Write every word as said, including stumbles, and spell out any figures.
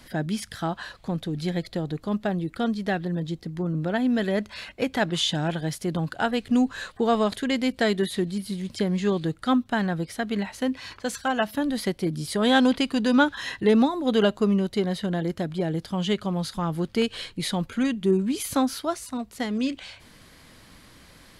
Fabiskra, quant au directeur de campagne du candidat Abdelmajid Tebboune, Brahim Mered, est à Béchar. Restez donc avec nous pour avoir tous les détails de ce dix-huitième jour de campagne avec Sabine Hassan. Ça sera à la fin de cette édition. Et à noter que demain, les membres de la communauté nationale établie à l'étranger commenceront à voter. Ils sont plus de huit cent soixante-cinq mille